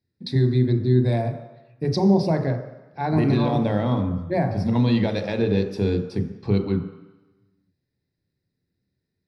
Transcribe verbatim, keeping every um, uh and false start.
to even do that. It's almost like a, I don't know. They did it on their own. Yeah. Because normally you got to edit it to, to put with